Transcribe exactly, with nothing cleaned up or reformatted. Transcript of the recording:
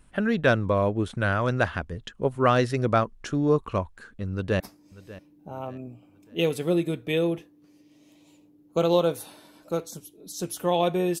Henry Dunbar was now in the habit of rising about two o'clock in the day. Um, yeah, it was a really good build. Got a lot of got sub subscribers.